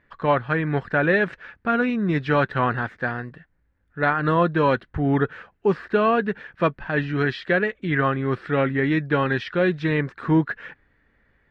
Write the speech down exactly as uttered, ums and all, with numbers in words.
کارهای مختلف برای نجات آن هستند. رعنا دادپور، استاد و پژوهشگر ایرانی استرالیایی دانشگاه جیمز کوک